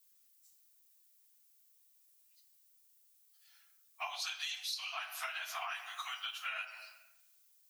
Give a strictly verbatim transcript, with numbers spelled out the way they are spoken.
Außerdem soll ein Förderverein gegründet werden.